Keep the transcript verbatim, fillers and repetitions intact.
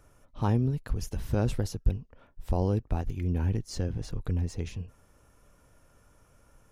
Heimlich was the first recipient, followed by the United Service Organization.